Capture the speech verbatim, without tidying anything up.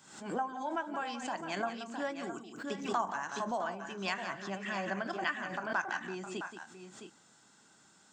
เรารู้ว่าบางบริษัทเนี้ยเรามีเพื่อนอยู่ติ๊กต็อกอ่ะเขาบอกว่าจริงๆมีอาหารเที่ยงไทยแต่มันก็เป็นอาหารตามหลักอ่ะเบสิก